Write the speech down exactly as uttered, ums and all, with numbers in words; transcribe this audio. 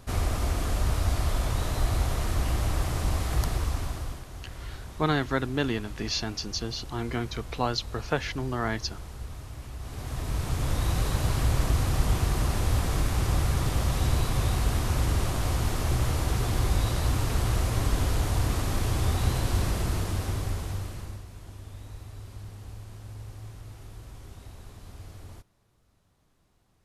When I have read a million of these sentences, I am going to apply as a professional narrator.